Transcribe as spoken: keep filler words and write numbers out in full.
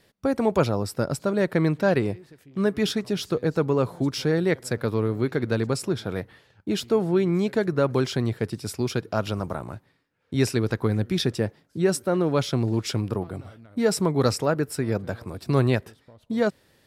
Поэтому, пожалуйста, оставляя комментарии, напишите, что это была худшая лекция, которую вы когда-либо слышали, и что вы никогда больше не хотите слушать Аджана Брахма. Если вы такое напишете, я стану вашим лучшим другом. Я смогу расслабиться и отдохнуть. Но нет, я...